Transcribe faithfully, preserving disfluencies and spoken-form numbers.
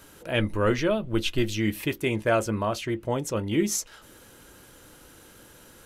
Ambrosia, which gives you fifteen thousand mastery points on use.